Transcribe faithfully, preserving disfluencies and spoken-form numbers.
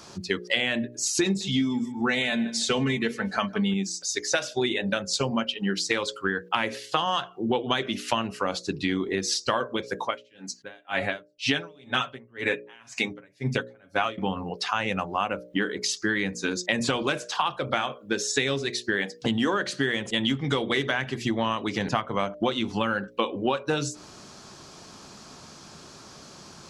to. And since you've ran so many different companies successfully and done so much in your sales career, I thought what might be fun for us to do is start with the questions that I have generally not been great at asking, but I think they're kind of valuable and will tie in a lot of your experiences. And so let's talk about the sales experience. In your experience, and you can go way back if you want, we can talk about what you've learned, but what does